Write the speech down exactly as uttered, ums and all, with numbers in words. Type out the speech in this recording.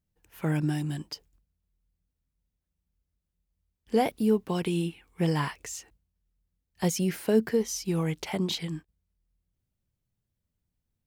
for a moment. Let your body relax as you focus your attention